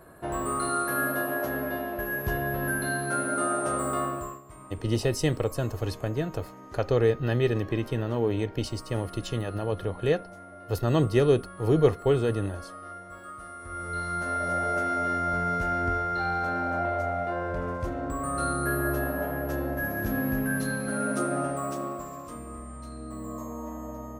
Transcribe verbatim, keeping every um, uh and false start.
пятьдесят семь процентов респондентов, которые намерены перейти на новую и эр пи-систему в течение одного-трёх лет, в основном делают выбор в пользу один эс.